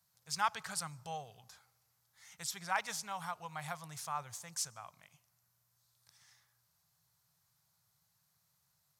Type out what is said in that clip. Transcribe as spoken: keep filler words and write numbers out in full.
is not because I'm bold. It's because I just know how, what my Heavenly Father thinks about me.